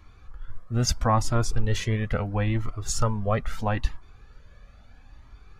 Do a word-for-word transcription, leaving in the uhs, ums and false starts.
This process initiated a wave of some white flight.